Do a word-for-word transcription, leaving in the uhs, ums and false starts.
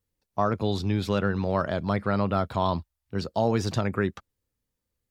articles, newsletter, and more at mike reynolds dot com. There's always a ton of great